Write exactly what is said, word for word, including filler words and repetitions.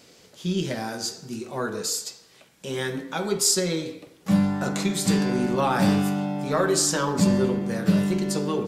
He has the artist, and I would say acoustically live, the artist sounds a little better. I think it's a little